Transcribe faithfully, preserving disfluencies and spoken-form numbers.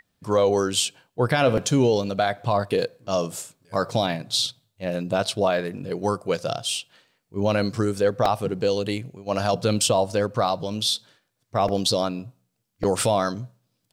growers. We're kind of a tool in the back pocket of yeah. our clients, and that's why they, they work with us. We want to improve their profitability. We want to help them solve their problems, problems on your farm.